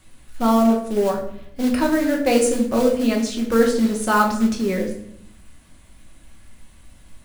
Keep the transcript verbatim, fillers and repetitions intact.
fell on the floor, and covering her face with both hands, she burst into sobs and tears.